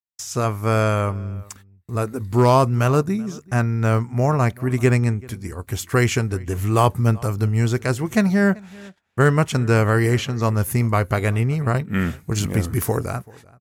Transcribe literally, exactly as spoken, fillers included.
of um, like the broad melodies and uh, more like really getting into the orchestration, the development of the music, as we can hear very much in the variations on the theme by Paganini, right? Mm, Which is a piece yeah. before that.